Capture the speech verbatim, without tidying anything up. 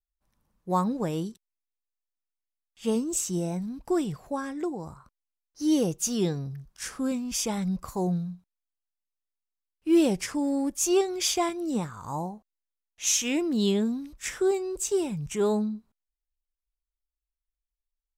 王维。人闲桂花落，夜静春山空。月出惊山鸟，时鸣春涧中。